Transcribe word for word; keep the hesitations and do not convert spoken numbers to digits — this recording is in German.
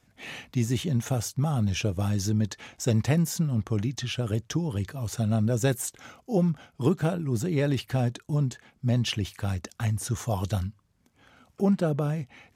die sich in fast manischer Weise mit Sentenzen und politischer Rhetorik auseinandersetzt, um rückhaltlose Ehrlichkeit und Menschlichkeit einzufordern. Und dabei